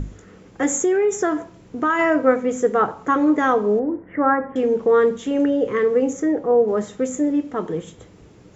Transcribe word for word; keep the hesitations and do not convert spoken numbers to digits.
A series of biographies about Tang Da Wu, Chua Gim Guan Jimmy and Winston Oh was recently published.